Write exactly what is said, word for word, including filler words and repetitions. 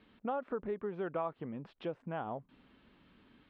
Not for papers or documents, just now.